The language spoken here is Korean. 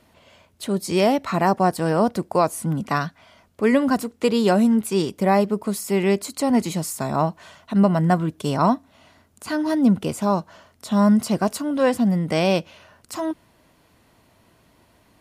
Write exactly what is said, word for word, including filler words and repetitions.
조지의 바라봐줘요 듣고 왔습니다. 볼륨 가족들이 여행지, 드라이브 코스를 추천해 주셨어요. 한번 만나볼게요. 창환님께서 전 제가 청도에 사는데 청...